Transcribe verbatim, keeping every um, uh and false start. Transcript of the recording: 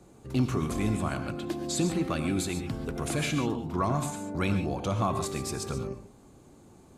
Improve the environment simply by using the professional Graf rainwater harvesting system.